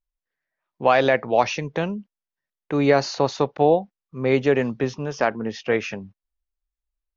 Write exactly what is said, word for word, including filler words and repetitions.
While at Washington, Tuiasosopo majored in business administration.